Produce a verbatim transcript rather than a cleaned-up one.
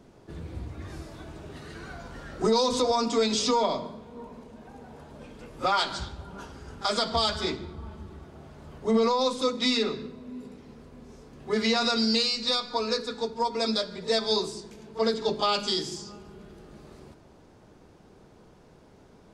We also want to ensure that, as a party, we will also deal with the other major political problem that bedevils political parties.